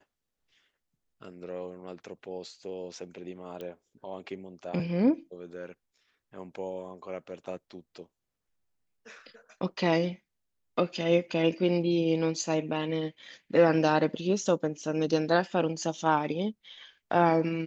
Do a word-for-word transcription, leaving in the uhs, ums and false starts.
andrò in un altro posto sempre di mare o anche in montagna, Mhm. devo vedere. È un po' ancora aperta a tutto. Ok, ok, ok, quindi non sai bene dove andare, perché io stavo pensando di andare a fare un safari, ehm,